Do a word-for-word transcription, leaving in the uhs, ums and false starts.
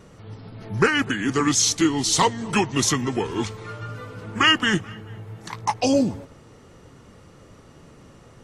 Maybe there is still some goodness in the world. Maybe... Oh!